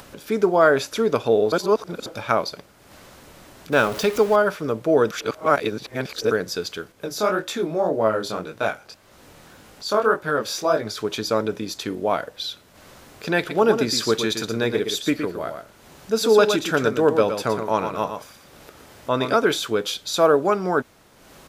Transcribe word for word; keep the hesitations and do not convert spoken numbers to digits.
Feed the wires through the holes of the housing. Now, take the wire from the board and transistor and solder two more wires onto that. Solder a pair of sliding switches onto these two wires. Connect one of these switches to the negative speaker wire. This will let you turn the doorbell tone on and off. On the other switch, solder one more